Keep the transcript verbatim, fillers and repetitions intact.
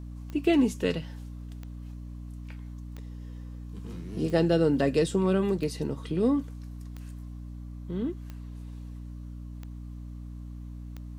Τι κάνεις τώρα? Βγήκαν τα δοντάκια σου, μωρό μου, και σε ενοχλούν? Mm?